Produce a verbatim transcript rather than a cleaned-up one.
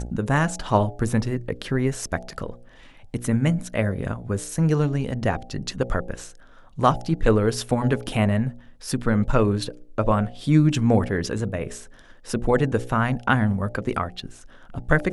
The vast hall presented a curious spectacle. Its immense area was singularly adapted to the purpose. Lofty pillars formed of cannon, superimposed upon huge mortars as a base, supported the fine ironwork of the arches, a perfect